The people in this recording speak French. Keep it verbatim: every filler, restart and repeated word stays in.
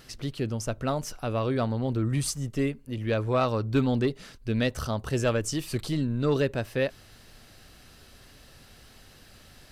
explique dans sa plainte avoir eu un moment de lucidité et lui avoir demandé de mettre un préservatif, ce qu'il n'aurait pas fait.